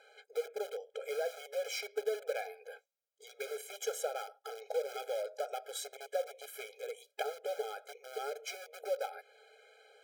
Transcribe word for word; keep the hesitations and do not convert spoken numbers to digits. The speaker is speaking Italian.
del prodotto e la leadership del brand. Il beneficio sarà, ancora una volta, la possibilità di difendere i tanto amati margini di guadagno.